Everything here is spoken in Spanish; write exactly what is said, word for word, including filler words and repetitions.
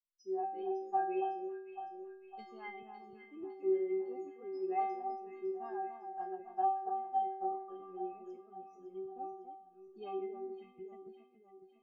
ciudad de Isabel, es la pero dentro de esa curiosidad estamos empieza a adaptar falta de todo lo que llega ese conocimiento y ahí es donde se empieza a